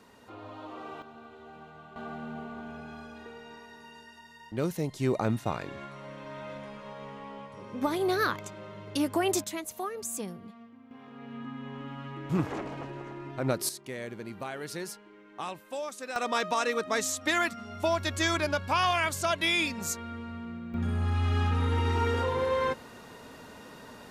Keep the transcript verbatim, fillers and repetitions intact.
No, thank you. I'm fine. Why not? You're going to transform soon. I'm not scared of any viruses. I'll force it out of my body with my spirit, fortitude, and the power of sardines!